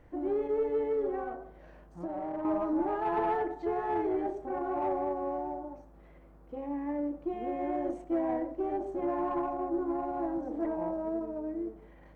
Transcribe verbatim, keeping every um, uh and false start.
Kelkis, kelkis jaunas broli,